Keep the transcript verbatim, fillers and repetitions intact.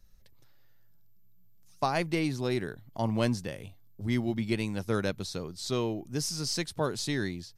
Five days later, on Wednesday, we will be getting the third episode. So this is a six-part series.